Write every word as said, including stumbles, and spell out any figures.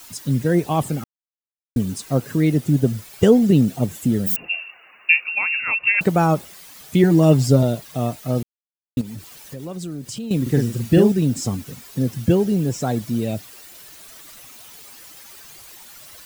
and very often are created through the building of fear. Talk about fear loves a, a, a routine. It loves a routine because it's building something, and it's building this idea